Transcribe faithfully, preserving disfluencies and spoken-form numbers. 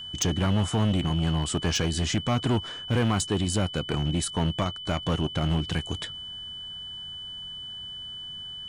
Deutsche Grammophon din o mie nouă sute șaizeci și patru, remasterizată pe un disc compact apărut anul trecut.